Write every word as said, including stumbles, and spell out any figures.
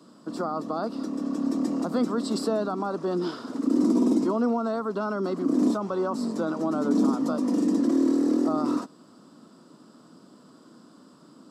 The trials bike. I think Richie said I might have been the only one that ever done it, or maybe somebody else has done it one other time, but uh,